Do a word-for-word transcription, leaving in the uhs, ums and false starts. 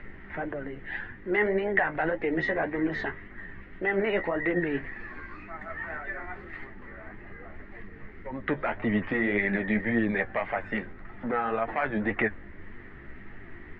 fadole même ni nga balote monsieur l'adolescent même ni école de mbé. Comme toute activité, le début n'est pas facile. Dans la phase de déquête